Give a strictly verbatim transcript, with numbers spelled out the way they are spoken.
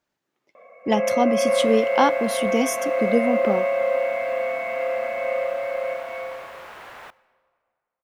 La Trobe est située à au sud-est de Devonport.